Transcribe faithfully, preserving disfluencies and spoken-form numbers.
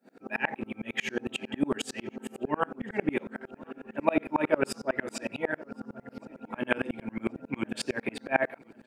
go back and you make sure that you do or save before, you're going to be okay. And like like I was like I was saying here, I know that you can move, move the staircase back.